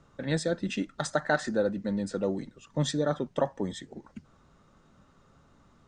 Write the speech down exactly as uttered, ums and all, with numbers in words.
Per gli asiatici, a staccarsi dalla dipendenza da Windows, considerato troppo insicuro.